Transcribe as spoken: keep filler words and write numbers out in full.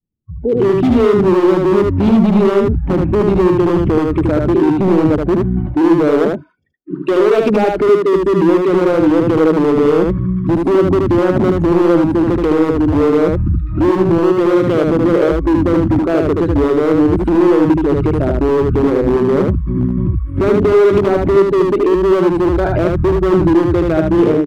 तो एक ही मेमोरी मिलेगा जो तीन GB RAM thirty GB internal storage के साथ एक ही मेमोरी आपको मिल जाएगा। कैमरा की बात करें तो इसमें डुअल कैमरा और रियर कैमरा मिल गया है, जिसमें आपको तेरह प्लस दो मेगापिक्सल का कैमरा दिया गया है। ये दोनों कैमरा का aperture F two point two का एपर्चर दिया गया है, जो कि सिंगल एलईडी फ्लैश के साथ में कैमरा दिया गया है। फ्रंट कैमरा की बात करें तो इसमें एक मेगापिक्सल का एफ टू पॉइंट जीरो के साथ में